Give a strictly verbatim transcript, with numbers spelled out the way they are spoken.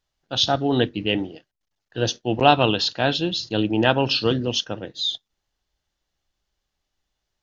passava una epidèmia, que despoblava les cases i eliminava el soroll dels carrers.